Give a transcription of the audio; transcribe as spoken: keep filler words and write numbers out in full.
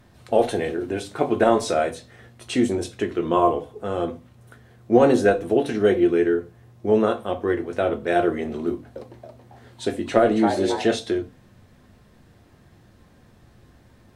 alternator, there's a couple of downsides to choosing this particular model. Um, one is that the voltage regulator will not operate without a battery in the loop. So if you try to use this just to